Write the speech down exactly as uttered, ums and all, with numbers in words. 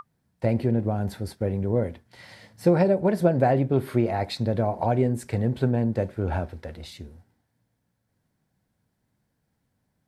Thank you in advance for spreading the word. So Heather, what is one valuable free action that our audience can implement that will help with that issue?